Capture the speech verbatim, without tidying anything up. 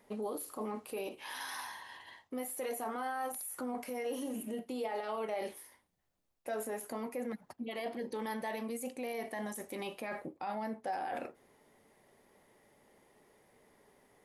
bus, como que me estresa más como que el, el día laboral. Entonces, como que es más chévere de pronto uno andar en bicicleta, no se tiene que acu- aguantar.